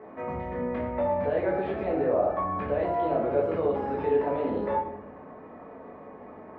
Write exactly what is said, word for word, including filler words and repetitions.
大学受験では大好きな部活動を続けるために